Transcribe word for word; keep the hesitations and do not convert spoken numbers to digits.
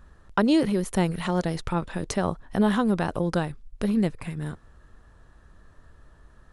I knew that he was staying at Halliday's private hotel, and I hung about all day, but he never came out.